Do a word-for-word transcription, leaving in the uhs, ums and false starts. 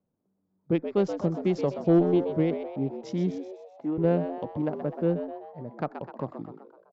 Breakfast consists of whole meat bread with cheese, tuna or peanut butter, and a cup of coffee.